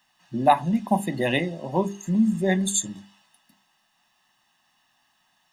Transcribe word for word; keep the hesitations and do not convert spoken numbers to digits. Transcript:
L'armée confédérée reflue vers le sud.